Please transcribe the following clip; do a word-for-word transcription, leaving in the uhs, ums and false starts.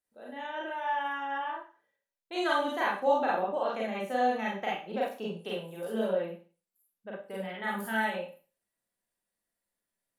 ก็น่ารักนี่น้องรู้จักพวกแบบว่าพวก organizer งานแต่งที่แบบเก่งๆเยอะเลยแบบเดี๋ยวแนะนำให้